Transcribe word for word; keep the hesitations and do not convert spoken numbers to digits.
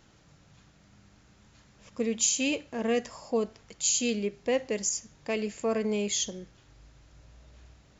включи ред хот чили пеперс калифорникейшн